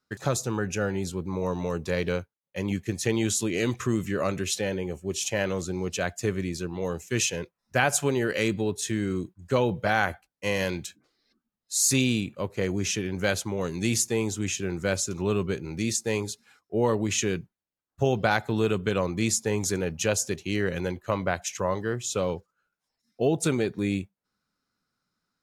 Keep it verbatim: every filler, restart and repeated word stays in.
your customer journeys with more and more data, and you continuously improve your understanding of which channels and which activities are more efficient, that's when you're able to go back and see, okay, we should invest more in these things. We should invest a little bit in these things, or we should pull back a little bit on these things and adjust it here and then come back stronger. So ultimately,